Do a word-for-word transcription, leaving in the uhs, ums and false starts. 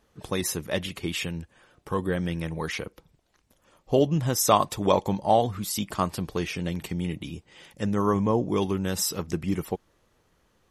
place of education, programming, and worship. Holden has sought to welcome all who seek contemplation and community in the remote wilderness of the beautiful